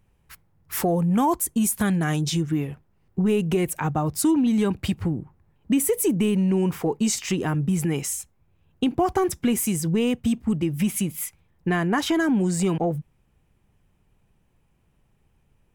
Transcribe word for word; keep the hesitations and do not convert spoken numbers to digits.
For northeastern Nigeria, wey get about two million people, the city dey known for history and business. Important places wey people dey visit na National Museum of